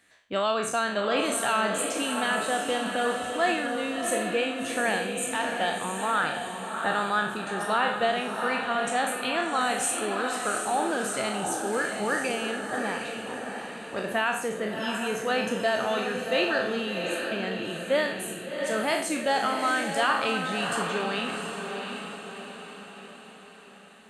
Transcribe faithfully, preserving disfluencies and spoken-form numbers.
You'll always find the latest odds, team matchup info, player news, and game trends at BetOnline. BetOnline features live betting, free contests, and live scores for almost any sport or game imaginable. We're the fastest and easiest way to bet all your favorite leagues and events, so head to bet online dot a g to join.